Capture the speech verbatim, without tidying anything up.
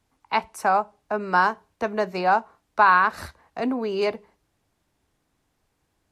Eto, yma, defnyddio, bach, yn wir,